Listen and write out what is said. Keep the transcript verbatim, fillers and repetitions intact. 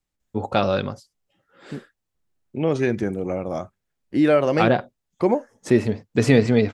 buscado además. No, sí entiendo, la verdad. Y la verdad, me... Ahora, ¿Cómo? sí, decime, decime, decime.